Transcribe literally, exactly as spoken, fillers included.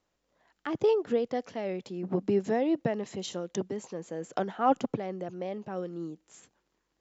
I think greater clarity would be very beneficial to businesses on how to plan their manpower needs.